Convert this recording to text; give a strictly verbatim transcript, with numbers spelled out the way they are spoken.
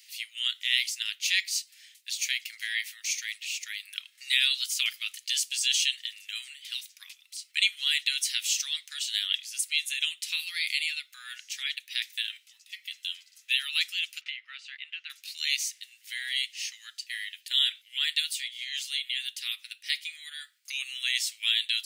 If you want eggs, not chicks, this trait can vary from strain to strain though. Now let's talk about the disposition and known health problems. Many Wyandottes have strong personalities. This means they don't tolerate any other bird trying to peck them or pick at them. They are likely to put the aggressor into their place in a very short period of time. Wyandottes are usually near the top of the pecking order. Golden lace Wyandottes